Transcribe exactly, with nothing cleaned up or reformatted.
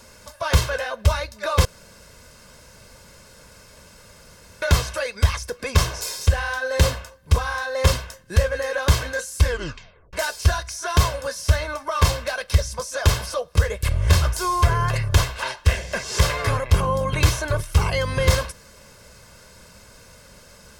Fight for that white gold. Girl, straight masterpieces. Styling, wildin', living it up in the city. Got Chuck's on with Saint Laurent. Gotta kiss myself, I'm so pretty. I'm too hot. Call the police and the fireman.